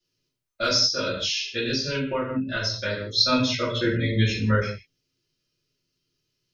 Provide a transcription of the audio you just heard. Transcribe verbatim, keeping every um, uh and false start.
As such, it is an important aspect of some structured English immersion.